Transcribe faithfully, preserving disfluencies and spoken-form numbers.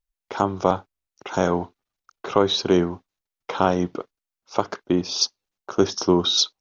camfa, rhew, croesryw, caib, ffacbys, clustdlws